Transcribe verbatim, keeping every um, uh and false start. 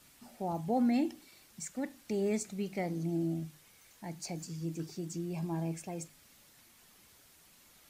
ख्वाबों में इसको टेस्ट भी कर लें। अच्छा जी, ये देखिए जी हमारा एक स्लाइस